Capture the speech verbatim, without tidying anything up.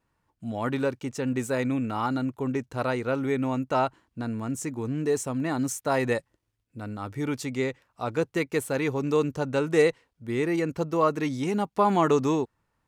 Modular kitchen design ನಾನ್ ಅನ್ಕೊಂಡಿದ್ ಥರ ಇರಲ್ವೇನೋ ಅಂತ ನನ್ ಮನ್ಸಿಗ್ ಒಂದೇ ಸಮ್ನೇ ಅನ್ಸ್ತಾ ಇದೆ. ನನ್ ಅಭಿರುಚಿಗೆ, ಅಗತ್ಯಕ್ಕೆ ಸರಿ ಹೊಂದೋಂಥದ್ದಲ್ದೇ ಬೇರೆ ಎಂಥದ್ದೋ ಆದ್ರೆ ಏನಪ್ಪಾ ಮಾಡೋದು?